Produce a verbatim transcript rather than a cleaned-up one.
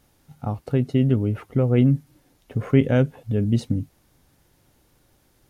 are treated with chlorine to free up the bismuth.